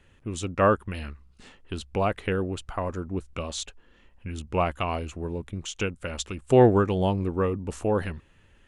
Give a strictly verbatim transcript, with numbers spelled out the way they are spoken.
He was a dark man. His black hair was powdered with dust, and his black eyes were looking steadfastly forward along the road before him.